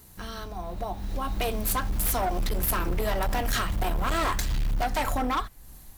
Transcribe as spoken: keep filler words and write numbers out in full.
หมอบอกว่าเป็นสัก สองถึงสาม เดือนแล้วกันค่ะแต่ว่าแล้วแต่คนเนาะ